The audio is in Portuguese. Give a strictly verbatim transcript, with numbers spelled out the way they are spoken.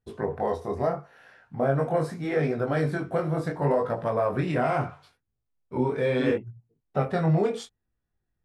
propostas lá, mas não consegui ainda. Mas eu- quando você coloca a palavra I A, o- é, Sim. tá tendo muitos